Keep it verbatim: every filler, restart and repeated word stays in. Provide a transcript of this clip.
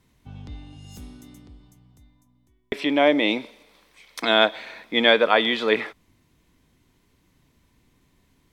If you know me, uh, you know that I usually